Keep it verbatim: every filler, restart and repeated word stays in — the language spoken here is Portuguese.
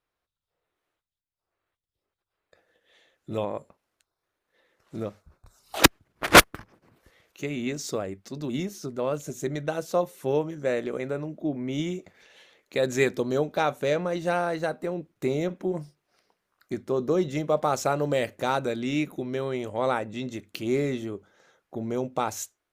Nó, nó. Que isso aí? Tudo isso? Nossa, você me dá só fome, velho. Eu ainda não comi. Quer dizer, tomei um café, mas já, já tem um tempo. E tô doidinho pra passar no mercado ali, comer um enroladinho de queijo, comer um pastel.